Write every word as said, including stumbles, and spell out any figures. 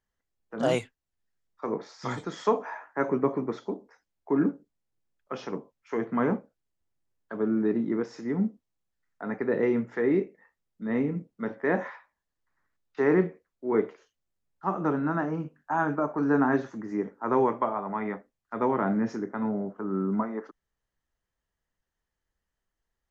تمام. أيوه. خلاص إمم. صحيت الصبح هاكل باكل بسكوت كله، اشرب شويه ميه ابل ريقي بس بيهم. انا كده قايم فايق، نايم مرتاح، شارب واكل. هقدر ان انا ايه اعمل بقى كل اللي انا عايزه في الجزيره. هدور بقى على ميه، هدور على الناس اللي كانوا في الميه في